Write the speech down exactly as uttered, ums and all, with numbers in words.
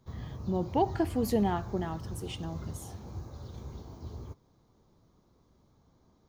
Mo buca fusionar cun autras vischnauncas.